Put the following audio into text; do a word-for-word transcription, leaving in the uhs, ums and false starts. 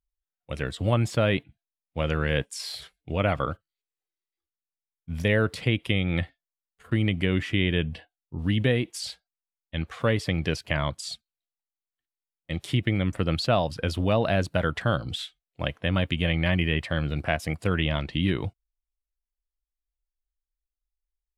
whether it's one site, whether it's whatever, they're taking pre-negotiated rebates and pricing discounts and keeping them for themselves, as well as better terms. Like they might be getting ninety-day terms and passing thirty on to you.